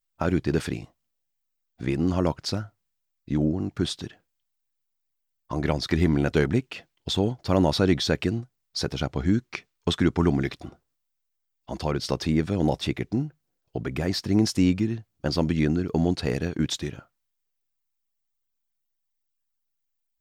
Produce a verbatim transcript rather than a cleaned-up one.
her ute i det fri. Vinden har lagt seg, jorden puster. Han gransker himmelen et øyeblikk, og så tar han av seg ryggsekken, setter seg på huk og skrur på lommelykten. Han tar ut stativet og nattkikkerten, og begeistringen stiger mens han begynner å montere utstyret.